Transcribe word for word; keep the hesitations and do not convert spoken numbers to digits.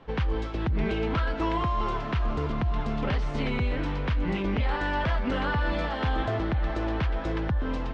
Не могу, прости меня, родная.